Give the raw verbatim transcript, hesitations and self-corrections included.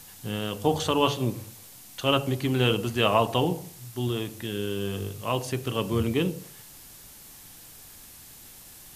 Қоқыс шаруашылығын шығаратын мекемелер бізде алтау. Бұл алты секторға бөлінген.